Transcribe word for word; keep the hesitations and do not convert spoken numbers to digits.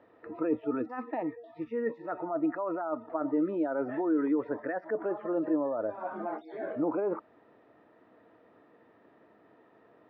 prețurile. La fel. Și ce ziceți acum, din cauza pandemiei, a războiului, o să crească prețurile în primăvară? Nu cred.